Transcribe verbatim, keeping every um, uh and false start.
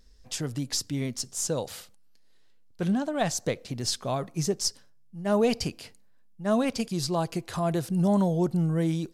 nature of the experience itself. But another aspect he described is its noetic. Noetic is like a kind of non-ordinary